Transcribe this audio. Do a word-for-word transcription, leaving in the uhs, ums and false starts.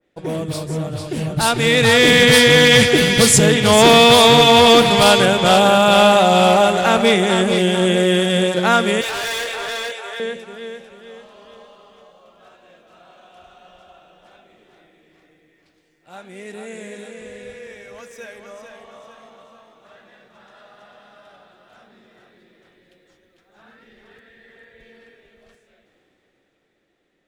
امیری حسینون من من امیر امیر امیری حسینون